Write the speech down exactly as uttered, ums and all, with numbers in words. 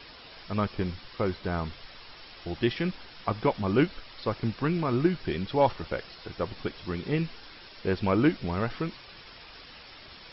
and I can close down Audition. I've got my loop, so I can bring my loop into After Effects. So double click to bring it in. There's my loop, my reference.